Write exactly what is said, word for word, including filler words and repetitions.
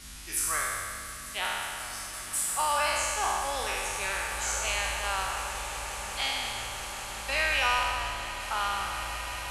It's rare. Yeah. Oh, it's still holy experience, and uh, and very often um,